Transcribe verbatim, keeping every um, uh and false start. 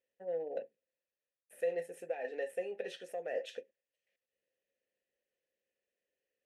É, sem necessidade, né? Sem prescrição médica.